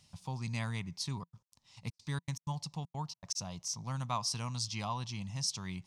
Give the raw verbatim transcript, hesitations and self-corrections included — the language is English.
fully narrated tour. Experience multiple vortex sites, learn about Sedona's geology and history,